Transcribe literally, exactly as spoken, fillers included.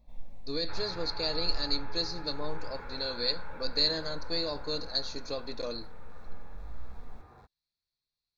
The waitress was carrying an impressive amount of dinnerware, but then an earthquake occurred as she dropped it all.